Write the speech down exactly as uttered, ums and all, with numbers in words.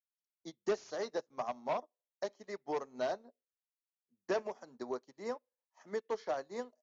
إدى سعيدة معمر أكلي بورنان دا محمد وكلي حميطو شعلي